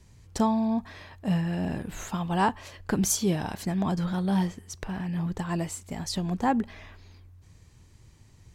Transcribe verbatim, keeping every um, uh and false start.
temps, euh, enfin voilà, comme si euh, finalement adorer Allah subhanahu wa ta'ala c'était insurmontable.